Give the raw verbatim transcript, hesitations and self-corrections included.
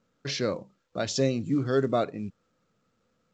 show by saying you heard about in